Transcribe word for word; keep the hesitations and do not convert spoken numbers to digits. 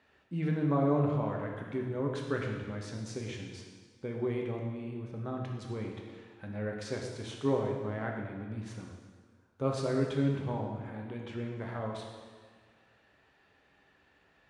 Even in my own heart I could give no expression to my sensations. They weighed on me with a mountain's weight, and their excess destroyed my agony beneath them. Thus I returned home, and entering the house,